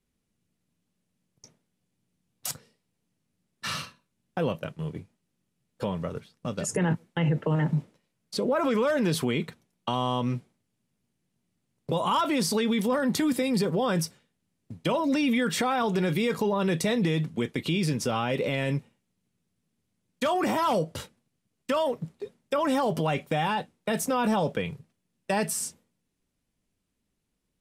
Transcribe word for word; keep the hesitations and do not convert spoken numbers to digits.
I love that movie. Coen Brothers. Love that. Just gonna hold my hippo now. So what have we learned this week? Um, well, obviously, we've learned two things at once. Don't leave your child in a vehicle unattended with the keys inside, and don't help. Don't don't help like that. That's not helping. That's